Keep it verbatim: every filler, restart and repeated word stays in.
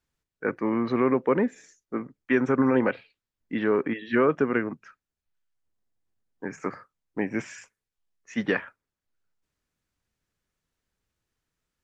O sea, tú solo lo pones, piensa en un animal. Y yo, y yo te pregunto, esto, me dices, sí, ya.